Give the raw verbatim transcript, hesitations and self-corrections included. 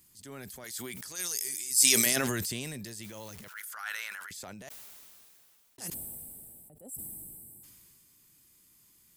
He's doing it twice a week. Clearly, is he a man of routine, and does he go like every Friday and every Sunday? At this